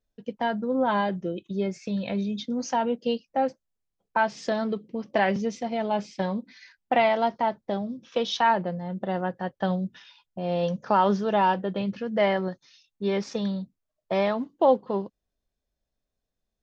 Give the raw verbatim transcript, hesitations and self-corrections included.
que tá do lado. E assim, a gente não sabe o que que tá passando por trás dessa relação para ela estar tão fechada, né? Para ela estar tão é, enclausurada dentro dela. E assim, é um pouco.